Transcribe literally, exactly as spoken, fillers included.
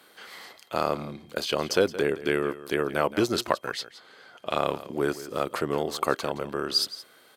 Um, as John said, they're they're they're now business partners uh, with uh, criminals, cartel members,